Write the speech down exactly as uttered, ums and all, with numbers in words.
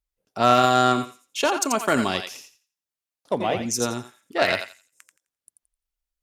Um, shout out to my friend Mike. Oh, Yeah, Mike. he's uh, yeah.